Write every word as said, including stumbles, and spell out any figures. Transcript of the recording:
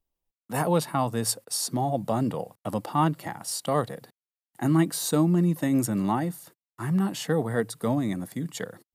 That was how this small bundle of a podcast started. And like so many things in life, I'm not sure where it's going in the future.